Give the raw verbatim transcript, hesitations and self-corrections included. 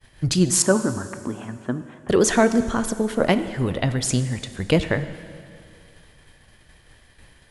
indeed so remarkably handsome that it was hardly possible for any who had ever seen her to forget her.